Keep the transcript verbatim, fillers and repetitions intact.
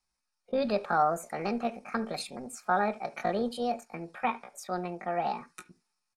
Hudepohl's Olympic accomplishments followed a collegiate and prep swimming career.